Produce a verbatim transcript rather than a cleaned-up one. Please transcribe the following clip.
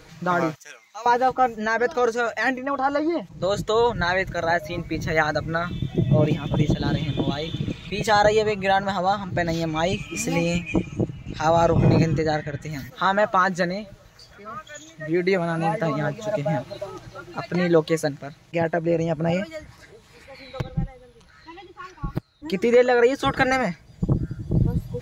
दाढ़ी। अब आज आपका नावेद कौर से एंटी ने उठा लिये दोस्तों। नावेद कर रहा है सीन पीछे याद अपना, और यहाँ पर ये चला रहे हैं मोबाइल। पीछे आ रही है ग्राउंड में हवा, हम पे नहीं है माइक, इसलिए हवा रुकने का इंतजार करते हैं। हाँ मैं पाँच जने वीडियो बनाने के यहाँ आ चुके हैं अपनी लोकेशन पर। गेटअप ले रही हैं अपना। ये कितनी देर लग रही है शूट करने में?